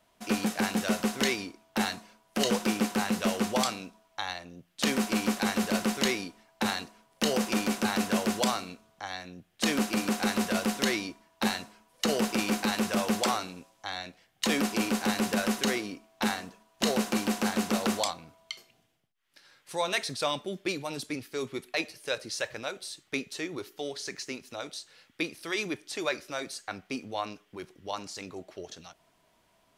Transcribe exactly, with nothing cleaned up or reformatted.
E and a three, and four E and a one, and two E and a three, and four E and a one, and two E and a three, and four E and a one, and two E and a three, and four E and a one. For our next example, beat one has been filled with eight thirty-second notes, beat two with four sixteenth notes, beat three with two eighth notes, and beat one with one single quarter note.